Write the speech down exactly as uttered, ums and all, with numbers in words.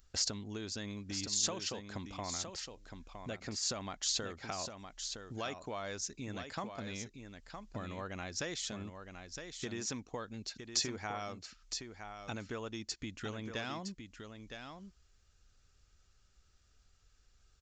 system losing the social losing component, the social component that can so much serve health. So much serve Likewise, health. In, Likewise a company, in a company or an organization, or an organization it is important it is to, important have to have an ability to be drilling down, to be drilling down